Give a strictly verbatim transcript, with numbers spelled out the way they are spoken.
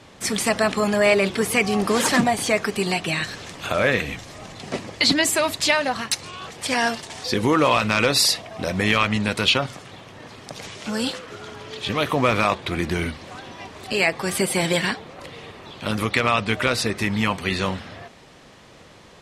Sous le sapin pour Noël, elle possède une grosse pharmacie à côté de la gare. Ah ouais. Je me sauve. Ciao, Laura. Ciao. C'est vous, Laura Nalos, la meilleure amie de Natacha? Oui. J'aimerais qu'on bavarde tous les deux. Et à quoi ça servira? Un de vos camarades de classe a été mis en prison.